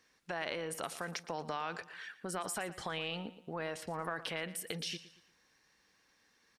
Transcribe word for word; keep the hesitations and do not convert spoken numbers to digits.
that is a French bulldog, was outside playing with one of our kids, and she